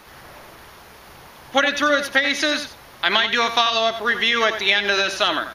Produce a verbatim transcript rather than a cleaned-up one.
Put it through its paces. I might do a follow-up review at the end of the summer.